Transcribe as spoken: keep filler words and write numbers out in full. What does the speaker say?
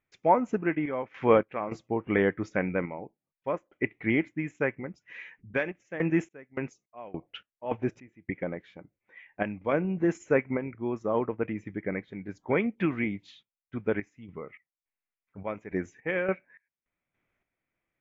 responsibility of uh, transport layer to send them out. First, it creates these segments, then it sends these segments out of this T C P connection. And when this segment goes out of the T C P connection, it is going to reach to the receiver. Once it is here,